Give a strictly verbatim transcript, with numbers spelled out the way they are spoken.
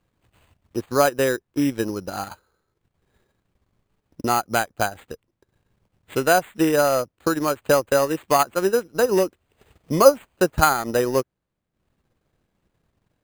It's right there even with the eye, not back past it. So that's the uh, pretty much telltale. These spots, I mean, they look, most of the time they look